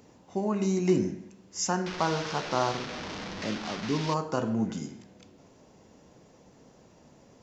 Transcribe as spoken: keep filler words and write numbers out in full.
Ho Lee Ling, Sanpal Khattar, and Abdullah Tarmugi.